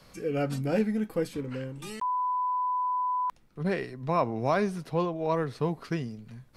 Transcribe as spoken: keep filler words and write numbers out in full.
Dude, I'm not even gonna question it, man. Wait, Bob, why is the toilet water so clean?